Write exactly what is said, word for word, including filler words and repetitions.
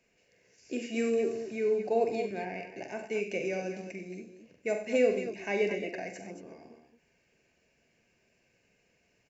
if you you go in right, like after you get your degree, your pay will be higher than the guys if I'm not wrong.